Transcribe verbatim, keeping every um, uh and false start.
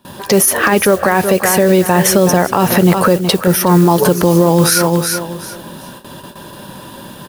These hydrographic survey vessels are often equipped to perform multiple roles.